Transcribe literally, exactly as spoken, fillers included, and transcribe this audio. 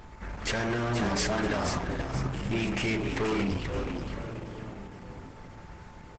Chana masala, E K Puri.